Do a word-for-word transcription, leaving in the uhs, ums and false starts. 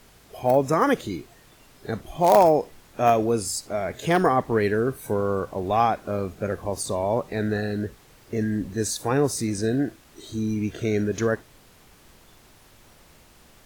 Paul Donahue. And Paul uh, was a camera operator for a lot of Better Call Saul, and then in this final season, he became the director